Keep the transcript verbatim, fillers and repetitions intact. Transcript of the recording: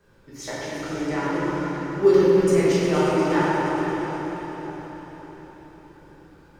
With sections coming down, it would have potentially altered that.